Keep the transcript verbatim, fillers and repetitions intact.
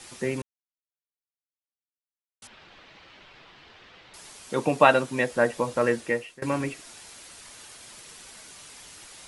Eu comparando com minha cidade, Fortaleza, que é extremamente...